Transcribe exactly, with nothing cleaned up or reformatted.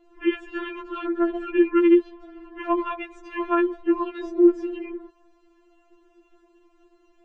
Johannes